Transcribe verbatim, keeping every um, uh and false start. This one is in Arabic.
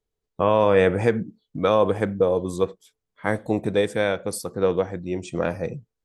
اه يعني بحب اه بحب اه بالظبط، حاجة تكون كده إيه فيها قصة كده والواحد يمشي معاها يعني.